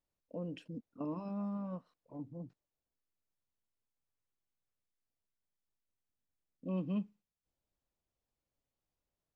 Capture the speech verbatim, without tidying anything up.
Und, ach, mhm, mhm,